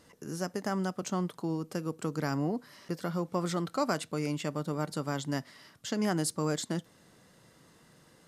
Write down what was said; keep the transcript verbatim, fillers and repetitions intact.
Zapytam na początku tego programu, by trochę uporządkować pojęcia, bo to bardzo ważne, przemiany społeczne.